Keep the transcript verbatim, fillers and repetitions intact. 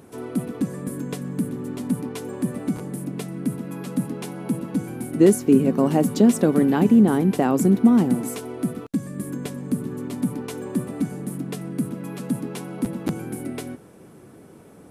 This vehicle has just over ninety-nine thousand miles.